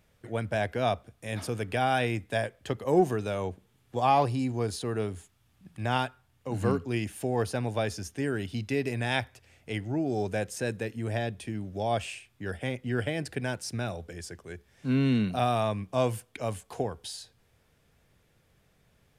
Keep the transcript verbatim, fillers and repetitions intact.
It went back up. And so the guy that took over, though, while he was sort of not overtly mm-hmm. for Semmelweis's theory, he did enact a rule that said that you had to wash your hand. Your hands could not smell, basically, mm. um, of of corpse.